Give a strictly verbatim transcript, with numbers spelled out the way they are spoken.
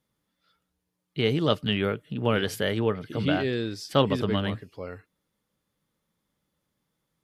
Yeah, he loved New York. He wanted to stay. He wanted to come he back. Is, it's all about the money. Market player.